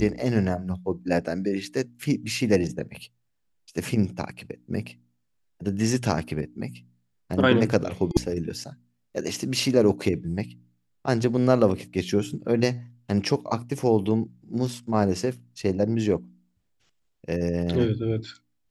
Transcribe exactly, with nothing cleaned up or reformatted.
yapabileceğin en önemli hobilerden biri işte fi- bir şeyler izlemek. İşte film takip etmek ya da dizi takip etmek. Hani bu ne Aynen. kadar hobi sayılıyorsa. Ya da işte bir şeyler okuyabilmek. Anca bunlarla vakit geçiyorsun. Öyle hani çok aktif olduğumuz maalesef şeylerimiz yok. Ee, Evet, evet.